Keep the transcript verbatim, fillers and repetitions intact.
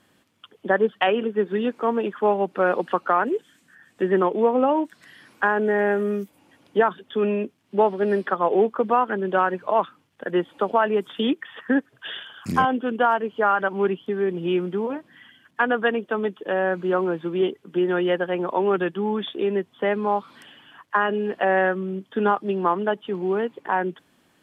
Dat is eigenlijk zo gekomen. Ik was op, uh, op vakantie, dus in een oorloop. En um, ja, toen waren we in een karaokebar en toen dacht ik, oh, dat is toch wel iets chics. Ja. En toen dacht ik, ja, dat moet ik gewoon heen doen. En dan ben ik dan met uh, jongen, zo wie bijna iedereen onder de douche in het zimmer. En um, toen had mijn mam dat gehoord. En